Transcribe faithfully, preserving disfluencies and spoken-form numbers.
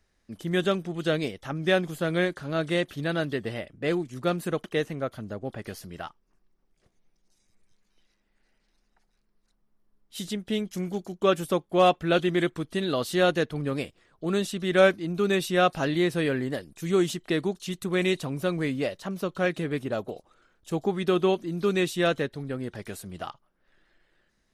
김여정 부부장이 담대한 구상을 강하게 비난한 데 대해 매우 유감스럽게 생각한다고 밝혔습니다. 시진핑 중국 국가주석과 블라디미르 푸틴 러시아 대통령이 오는 십일월 인도네시아 발리에서 열리는 주요 이십 개국 지 이십 정상회의에 참석할 계획이라고 조코 위도도 인도네시아 대통령이 밝혔습니다.